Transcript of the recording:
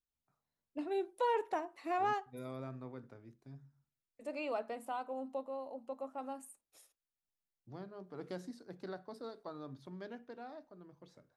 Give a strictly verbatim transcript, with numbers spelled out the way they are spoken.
No me importa, Ahí jamás. quedaba dando vueltas, ¿viste? Siento que igual pensaba como un poco, un poco jamás. Bueno, pero es que así, es que las cosas cuando son menos esperadas es cuando mejor salen.